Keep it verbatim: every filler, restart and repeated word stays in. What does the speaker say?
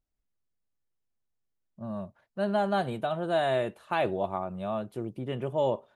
嗯，那那那你当时在泰国哈，你要就是地震之后，